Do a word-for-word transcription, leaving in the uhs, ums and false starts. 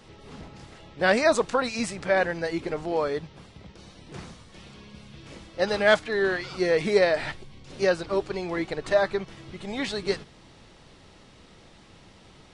Now, he has a pretty easy pattern that you can avoid. And then after yeah, he, uh, he has an opening where you can attack him, you can usually get